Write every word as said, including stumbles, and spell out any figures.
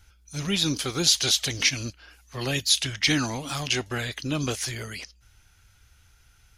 The reason for this distinction relates to general algebraic number theory.